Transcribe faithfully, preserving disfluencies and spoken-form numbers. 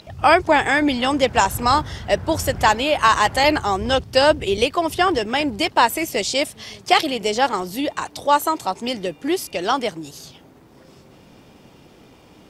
un virgule un million de déplacements pour cette année à Athènes en octobre et il est confiant de même dépasser ce chiffre car il est déjà rendu à trois cent trente mille de plus que l'an dernier.